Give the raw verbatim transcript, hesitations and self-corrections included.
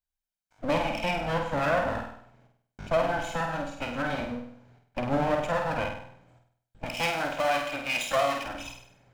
Many king live forever. Tell your servants the dream, and we will interpret it. The king replied to the astrologers,